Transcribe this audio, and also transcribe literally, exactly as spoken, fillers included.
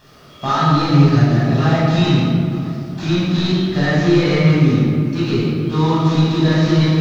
पान ये नहीं खाता है। अगला है चीन। चीन की करेंसी है एनडी, ठीक है। तो चीन की करेंसी